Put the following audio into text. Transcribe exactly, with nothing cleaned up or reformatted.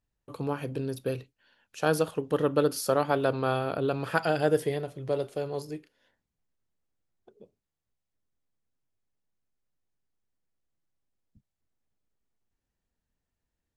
رقم واحد بالنسبة لي. مش عايز اخرج بره البلد الصراحة إلا لما إلا لما احقق هدفي هنا في البلد، فاهم قصدي؟